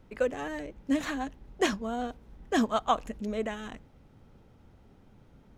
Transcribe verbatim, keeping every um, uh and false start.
ก็ได้นะคะแต่ว่าแต่ว่าออกจากนี้ไม่ได้